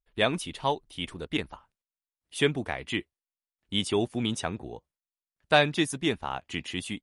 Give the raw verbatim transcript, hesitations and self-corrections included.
梁启超提出的变法，宣布改制，以求扶民强国。但这次变法只持续